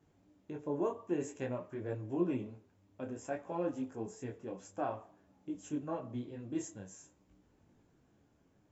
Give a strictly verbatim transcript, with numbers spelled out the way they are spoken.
If a workplace cannot prevent bullying or the psychological safety of staff, it should not be in business.